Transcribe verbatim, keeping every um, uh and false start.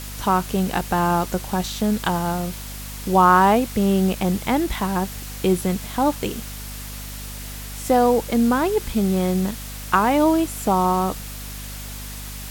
talking about the question of why being an empath isn't healthy. So in my opinion, I always saw